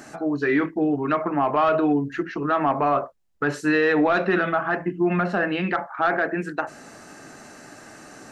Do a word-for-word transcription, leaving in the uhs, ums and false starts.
وزيكم وبناكل مع بعض ونشوف شغلنا مع بعض. بس وقت لما حد فيهم مثلا ينجح في حاجه هتنزل تحت